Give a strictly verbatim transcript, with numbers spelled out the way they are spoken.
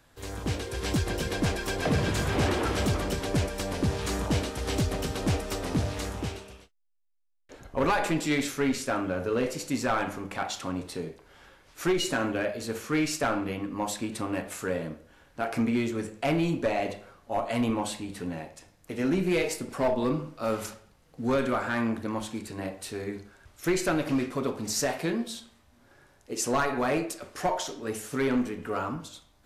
I would like to introduce Freestander, the latest design from Catch twenty-two. Freestander is a freestanding mosquito net frame that can be used with any bed or any mosquito net. It alleviates the problem of where do I hang the mosquito net to. Freestander can be put up in seconds. It's lightweight, approximately three hundred grams.